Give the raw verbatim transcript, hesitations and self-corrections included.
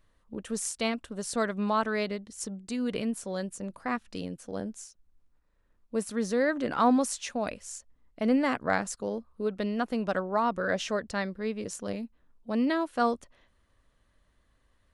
which was stamped with a sort of moderated, subdued insolence and crafty insolence, was reserved and almost choice, and in that rascal, who had been nothing but a robber a short time previously, one now felt